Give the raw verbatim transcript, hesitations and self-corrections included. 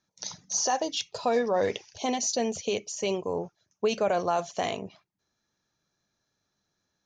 Savage co-wrote Peniston's hit single "We Got a Love Thang".